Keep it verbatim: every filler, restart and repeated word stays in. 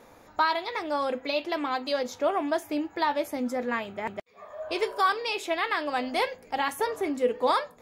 பாருங்கள் நாங்கள் ஒரு பிளேட்டில் மாற்றி வச்சிட்டோம். ரொம்ப சிம்பிளாகவே செஞ்சிடலாம் இதை. இதுக்கு காம்பினேஷனாக நாங்கள் வந்து ரசம் செஞ்சுருக்கோம்.